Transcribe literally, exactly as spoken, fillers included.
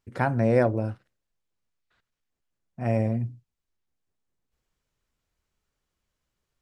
canela. É,